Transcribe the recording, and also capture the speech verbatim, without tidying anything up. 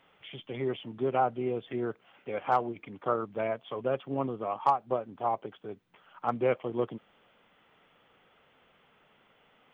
just to hear some good ideas here at how we can curb that. So that's one of the hot button topics that I'm definitely looking